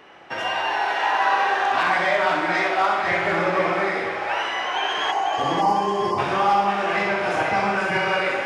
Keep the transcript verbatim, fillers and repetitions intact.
பதினாறு நடைபெற்ற சட்டமன்ற தேர்தலில்